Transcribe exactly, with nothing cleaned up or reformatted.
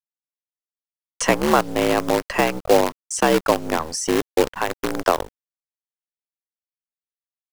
請問你有冇聽過西貢牛屎砵喺邊度？